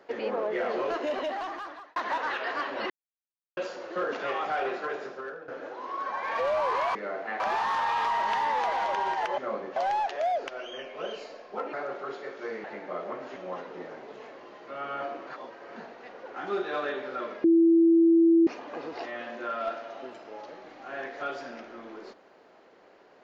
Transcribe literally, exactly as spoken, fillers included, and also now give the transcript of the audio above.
First, Tyler Christopher. No, Nicholas. When did Tyler first get the king bug? When did you want it to be? Uh, I moved to L A because I was and uh, I had a cousin who was